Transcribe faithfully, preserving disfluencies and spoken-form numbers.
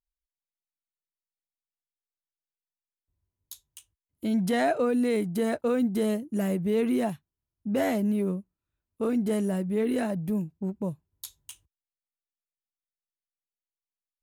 Ǹjẹ́ o lè jẹ oúnjẹ Liberia? Bẹ́ẹ̀ni o, oúnjẹ Liberia dùn púpọ̀.